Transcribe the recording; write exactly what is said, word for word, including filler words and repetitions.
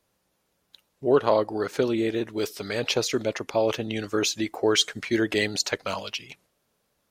Warthog were affiliated with the Manchester Metropolitan University course Computer Games Technology.